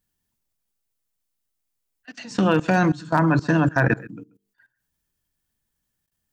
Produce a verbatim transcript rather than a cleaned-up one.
هتحس إن فعلًا بصفة عامة السينما اتحرقت.